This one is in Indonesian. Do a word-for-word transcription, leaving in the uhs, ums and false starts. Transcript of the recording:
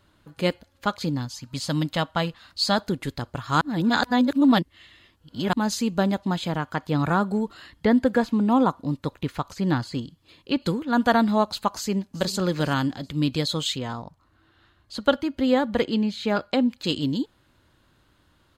target vaksinasi bisa mencapai satu juta per hari. Hanya adanya teman. Masih banyak masyarakat yang ragu dan tegas menolak untuk divaksinasi. Itu lantaran hoaks vaksin berseliweran di media sosial. Seperti pria berinisial M C ini,